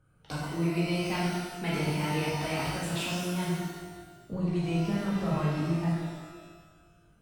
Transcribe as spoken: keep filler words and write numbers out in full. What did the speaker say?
Újvidéken megyei Henrietta járt az eseményen. Újvidéken a tavalyi